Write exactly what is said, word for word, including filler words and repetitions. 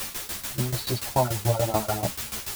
Let's just climb that out.